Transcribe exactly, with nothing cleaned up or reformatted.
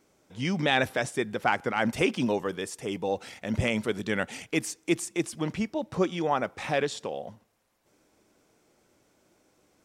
You manifested the fact that I'm taking over this table and paying for the dinner. It's, it's, it's when people put you on a pedestal